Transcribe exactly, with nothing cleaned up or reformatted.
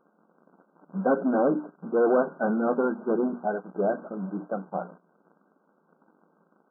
That night, there was another getting out of gas on distant planets.